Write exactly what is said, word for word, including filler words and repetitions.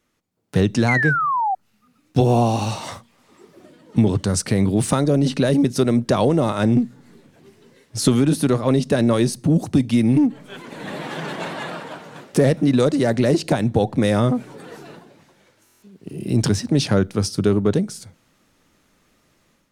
Weltlage? Boah. Murrt das Känguru, fang doch nicht gleich mit so einem Downer an. So würdest du doch auch nicht dein neues Buch beginnen. Da hätten die Leute ja gleich keinen Bock mehr. Interessiert mich halt, was du darüber denkst.